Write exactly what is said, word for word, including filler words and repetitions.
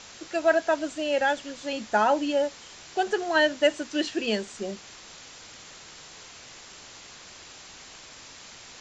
porque agora estavas em Erasmus em Itália. Conta-me lá dessa tua experiência.